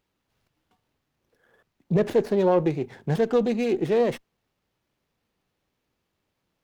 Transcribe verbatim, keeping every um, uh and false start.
Nepřeceňoval bych ji. Neřekl bych ji, že je